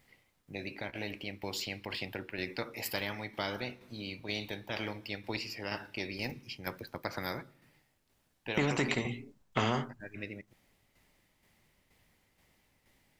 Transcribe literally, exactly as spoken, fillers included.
dedicarle el tiempo cien por ciento al proyecto, estaría muy padre y voy a intentarlo un tiempo y si se da, qué bien, y si no, pues no pasa nada. Pero creo Fíjate que, que... Ajá. Ajá, dime, dime.